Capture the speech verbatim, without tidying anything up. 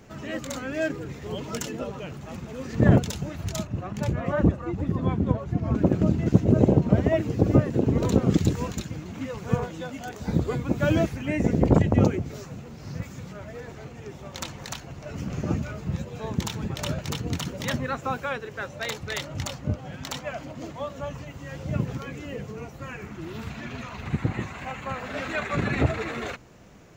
Здесь проверьте. Вы под колеса лезете, что делаете? Здесь не растолкают, ребят, стоим, стоим. Ребят, он соседний отдел правее, вы расставите.